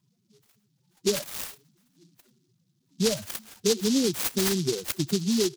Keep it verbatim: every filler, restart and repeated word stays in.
Yeah. Yeah. Let, let me explain this, because we are